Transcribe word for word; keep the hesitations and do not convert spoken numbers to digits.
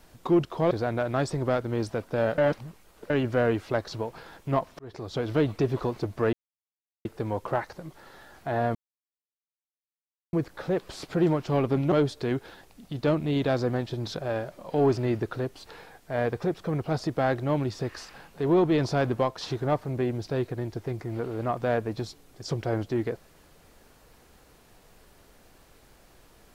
good qualities, and a nice thing about them is that they're very, very flexible, not brittle, so it's very difficult to break them or crack them. Um, with clips, pretty much all of them, most do. You don't need, as I mentioned, uh, always need the clips. Uh, the clips come in a plastic bag, normally six. They will be inside the box. You can often be mistaken into thinking that they're not there. They just they sometimes do get